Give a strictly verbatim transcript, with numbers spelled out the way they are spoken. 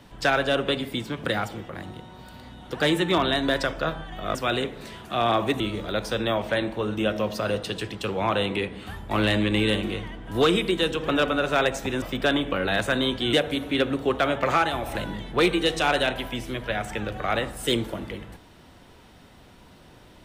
चार हज़ार रुपये की फीस में प्रयास में पढ़ाएंगे। तो कहीं से भी ऑनलाइन बैच आपका वाले विद अलग सर ने ऑफलाइन खोल दिया तो अब सारे अच्छे अच्छे टीचर वहाँ रहेंगे, ऑनलाइन में नहीं रहेंगे। वही टीचर जो पंद्रह पंद्रह साल एक्सपीरियंस फीका नहीं पढ़ रहा है, ऐसा नहीं कि या पी डब्ल्यू कोटा में पढ़ा रहे हैं ऑफलाइन में, वही टीचर चार हज़ार की फीस में प्रयास के अंदर पढ़ा रहे हैं सेम कॉन्टेंट।